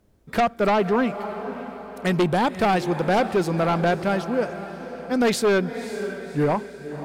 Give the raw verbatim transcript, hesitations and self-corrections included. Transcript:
cup that I drink and be baptized with the baptism that I'm baptized with? And they said, yeah.